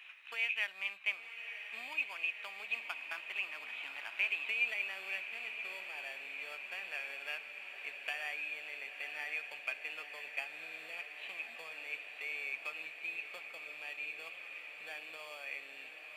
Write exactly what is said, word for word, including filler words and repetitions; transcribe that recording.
Fue realmente muy bonito, muy impactante la inauguración de la feria. Sí, la inauguración estuvo maravillosa, la verdad, estar ahí en el escenario compartiendo con Camila, sí. con, este, con mis hijos, con mi marido, dando el